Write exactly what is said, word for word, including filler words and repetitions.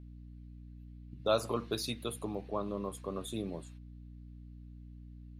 das golpecitos como cuando nos conocimos.